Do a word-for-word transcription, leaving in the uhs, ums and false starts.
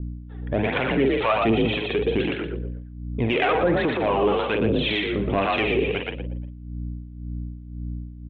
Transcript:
and the country is fighting to shift its food. In the outbreaks of violence that ensue from past years,